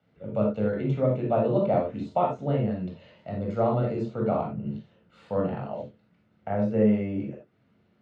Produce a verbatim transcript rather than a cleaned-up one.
but they're interrupted by the lookout, who spots land, and the drama is forgotten for now. As they